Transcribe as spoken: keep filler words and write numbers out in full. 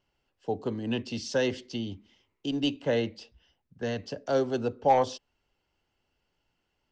for Community Safety indicate that over the past